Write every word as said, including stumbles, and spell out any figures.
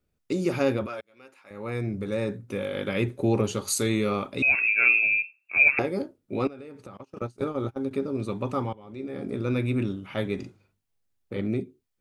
اي حاجه بقى، جماد، حيوان، بلاد، آه، لعيب كوره، شخصيه، اي حاجه. وانا ليا بتاع عشر اسئله ولا حاجه كده بنظبطها مع بعضينا، يعني اللي انا اجيب الحاجه دي. فاهمني؟